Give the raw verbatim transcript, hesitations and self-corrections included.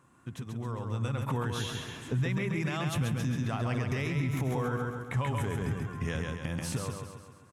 to the world. And then, of course, they made the announcement like a day before COVID hit. And so